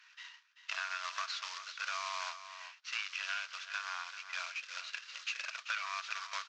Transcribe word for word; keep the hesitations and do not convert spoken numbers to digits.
è una roba assurda, però sì, in generale Toscana mi piace, devo essere sincero, però sono un po'